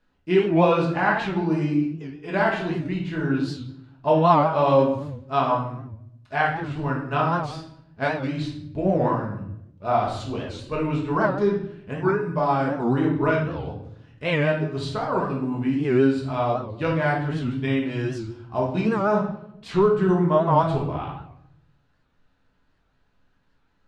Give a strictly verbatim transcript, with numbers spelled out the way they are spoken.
it was actually, it, it actually features a lot of um, actors who are not at least born uh, Swiss. But it was directed and written by Maria Brendel. And the star of the movie is a young actress whose name is Alina Turturmanatova.